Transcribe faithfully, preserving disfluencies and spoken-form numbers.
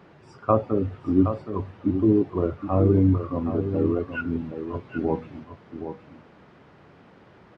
Scattered groups of people were hurrying from the direction of walking.